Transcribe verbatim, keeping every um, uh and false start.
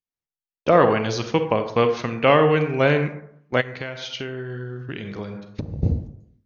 Darwen is a football club from Darwen, Lan- Lancashire, England.